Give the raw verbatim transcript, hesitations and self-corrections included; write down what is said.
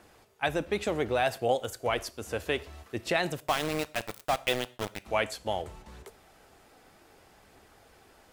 As a picture of a glass wall is quite specific, the chance of finding it as a stock image will be quite small.